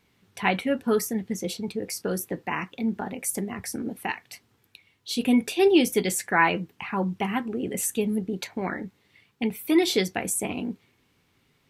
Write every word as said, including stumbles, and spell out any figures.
tied to a post in a position to expose the back and buttocks to maximum effect. She continues to describe how badly the skin would be torn, and finishes by saying,